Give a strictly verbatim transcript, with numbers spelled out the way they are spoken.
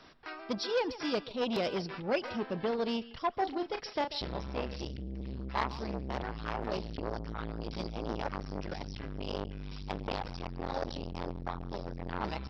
The G M C Acadia is great capability coupled with exceptional safety, offering better highway fuel economy than any other passenger S U V, advanced technology and thoughtful ergonomics